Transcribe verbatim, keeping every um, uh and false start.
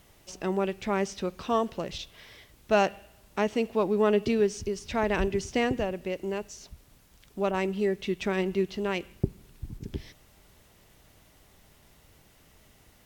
and what it tries to accomplish. But I think what we want to do is, is try to understand that a bit, and that's what I'm here to try and do tonight.